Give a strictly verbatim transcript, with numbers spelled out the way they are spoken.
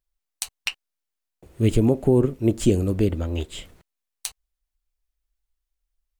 Weche mokor ni chieng' nobed mang'ich